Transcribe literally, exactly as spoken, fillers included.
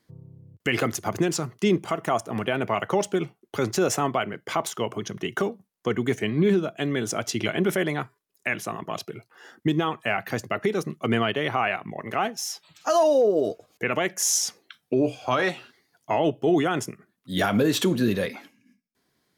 Velkommen til Papsnenser, din podcast om moderne bræt og kortspil, præsenteret i samarbejde med papscore punktum d k, hvor du kan finde nyheder, anmeldelser, artikler og anbefalinger, alt sammen om brætspil. Mit navn er Christian Bak Petersen, og med mig i dag har jeg Morten Greis. Hallo! Peter Brix. Oh, høj. Og Bo Jørgensen. Jeg er med i studiet i dag.